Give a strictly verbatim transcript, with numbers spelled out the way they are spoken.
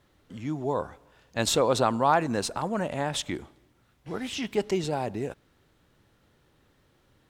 You were. And so as I'm writing this, I want to ask you, where did you get these ideas?